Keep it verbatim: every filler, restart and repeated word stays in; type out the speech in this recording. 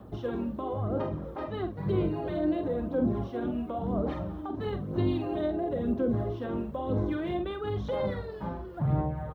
Boys, fifteen minute intermission, boys. A fifteen minute intermission, boys. You hear me wishing?